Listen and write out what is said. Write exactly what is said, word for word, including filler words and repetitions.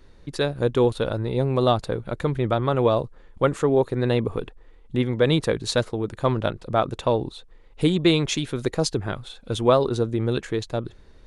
Benita, her daughter, and the young mulatto, accompanied by Manuel, went for a walk in the neighborhood, leaving Benito to settle with the commandant about the tolls, he being chief of the custom house, as well as of the military establishment.